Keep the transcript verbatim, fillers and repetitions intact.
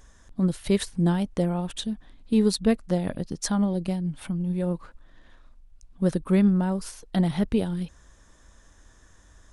On the fifth night thereafter, he was back there at the tunnel again from New York, with a grim mouth and a happy eye.